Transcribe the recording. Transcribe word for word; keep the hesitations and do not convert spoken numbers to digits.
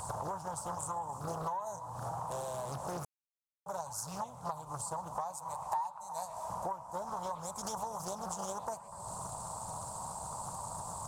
Hoje nós temos o menor é, imposto do Brasil, uma redução de quase metade, né, cortando realmente e devolvendo dinheiro para